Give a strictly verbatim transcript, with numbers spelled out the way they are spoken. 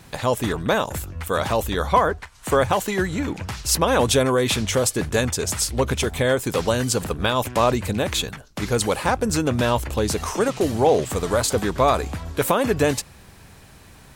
A healthier mouth for a healthier heart for a healthier you. Smile Generation trusted dentists look at your care through the lens of the mouth-body connection, because what happens in the mouth plays a critical role for the rest of your body. To find a dentist